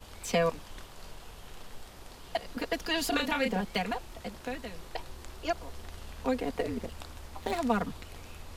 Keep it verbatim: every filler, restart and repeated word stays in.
Se on... Etkö jos sä menet ravitella terve? Et pöytä yhden? Joo. Oikein että yhden. Olet ihan varma.